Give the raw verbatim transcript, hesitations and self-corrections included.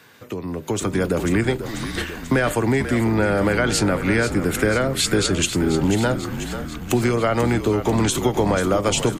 Τον Κώστα Τριανταφυλλίδη με αφορμή την μεγάλη συναυλία τη Δευτέρα στις τέσσερις του μήνα που διοργανώνει το Κομμουνιστικό Κόμμα Ελλάδας στο